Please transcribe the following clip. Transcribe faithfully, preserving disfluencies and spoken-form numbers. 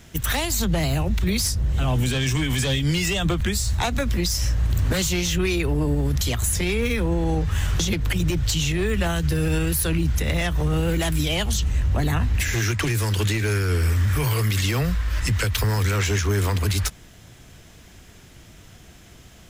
C'est treize, ben en plus. Alors vous avez joué, vous avez misé un peu plus ? Un peu plus. Ben, j'ai joué au tiercé, au... j'ai pris des petits jeux là de solitaire, euh, la Vierge, voilà. Je joue tous les vendredis le Euro Million, et puis autrement là je jouais vendredi